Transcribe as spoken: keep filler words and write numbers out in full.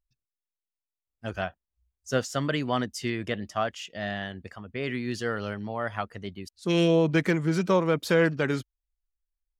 Okay. So if somebody wanted to get in touch and become a beta user or learn more, how could they do so? So they can visit our website, that is